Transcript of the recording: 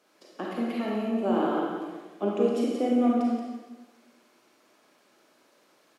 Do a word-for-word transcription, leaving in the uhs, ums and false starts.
ac yn canu'n dda, ond dwyt ti ddim ond